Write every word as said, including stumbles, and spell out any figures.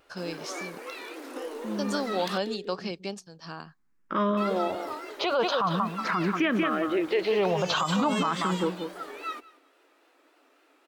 可以是，甚至我和你都可以变成他。哦，这个常常见吗？这这就是我们常用吗？生活